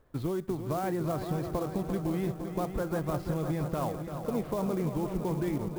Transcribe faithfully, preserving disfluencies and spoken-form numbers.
dezoito várias ações para contribuir com a preservação ambiental. Como informa Lindolfo Cordeiro.